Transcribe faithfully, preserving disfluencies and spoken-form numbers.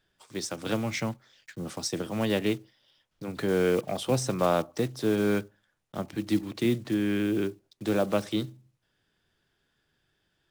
Je trouvais ça vraiment chiant. Je me forçais vraiment à y aller. Donc, heu, en soi, ça m'a peut-être, heu, un peu dégoûté de de la batterie.